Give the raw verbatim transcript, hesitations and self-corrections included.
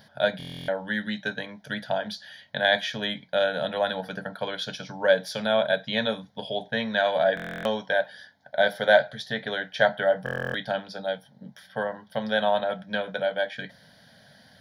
again, I reread the thing three times, and I actually uh, underline it with a different color, such as red. So now at the end of the whole thing, now I know that I, for that particular chapter I've read three times, and I've from from then on I know that I've actually